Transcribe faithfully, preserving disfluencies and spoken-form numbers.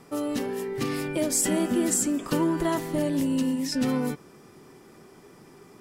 Eu sei que se encontra feliz no